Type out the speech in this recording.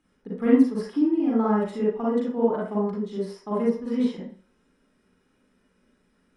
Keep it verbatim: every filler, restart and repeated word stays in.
The prince was keenly alive to the political advantages of his position.